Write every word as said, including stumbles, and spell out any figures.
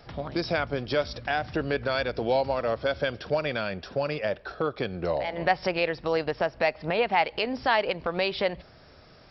point. This happened just after midnight at the Walmart off F M twenty-nine twenty at Kirkendall. And investigators believe the suspects may have had inside information